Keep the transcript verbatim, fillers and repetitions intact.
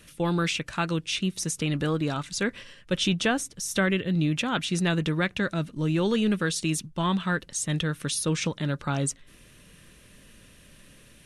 former Chicago Chief Sustainability Officer, but she just started a new job. She's now the director of Loyola University's Baumhart Center for Social Enterprise